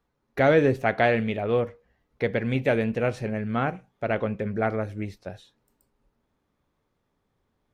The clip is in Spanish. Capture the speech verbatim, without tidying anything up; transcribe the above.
Cabe destacar el mirador, que permite adentrarse en el mar para contemplar las vistas.